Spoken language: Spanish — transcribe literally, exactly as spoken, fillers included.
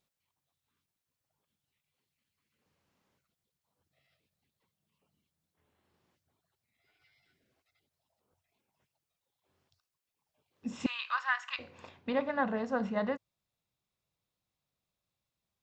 Sí, o sea, es que mira que en las redes sociales